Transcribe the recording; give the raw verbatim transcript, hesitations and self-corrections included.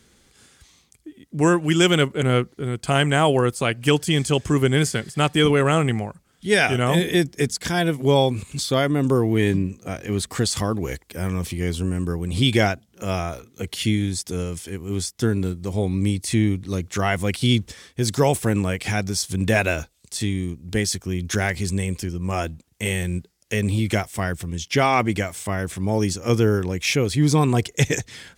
we're we live in a in a in a time now where it's like guilty until proven innocent. It's not the other way around anymore. Yeah, you know, it, it's kind of well. So I remember when uh, it was Chris Hardwick. I don't know if you guys remember when he got uh, accused of. It was during the, the whole Me Too like drive. Like he, his girlfriend, like had this vendetta to basically drag his name through the mud, and and he got fired from his job. He got fired from all these other like shows. He was on like